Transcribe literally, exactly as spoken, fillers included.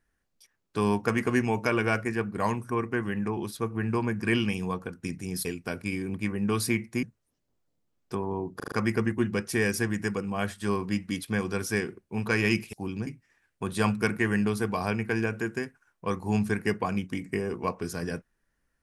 तो कभी कभी मौका लगा के जब ग्राउंड फ्लोर पे विंडो, उस वक्त विंडो में ग्रिल नहीं हुआ करती थी सेल, ताकि उनकी विंडो सीट थी। तो कभी कभी कुछ बच्चे ऐसे भी थे बदमाश जो बीच बीच में उधर से, उनका यही खेल स्कूल में, वो जंप करके विंडो से बाहर निकल जाते थे और घूम फिर के पानी पी के वापस आ जाते।